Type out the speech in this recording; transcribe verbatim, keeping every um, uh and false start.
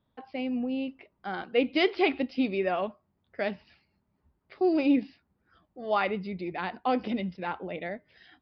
that same week. Uh, they did take the T V, though. Chris, please, why did you do that? I'll get into that later.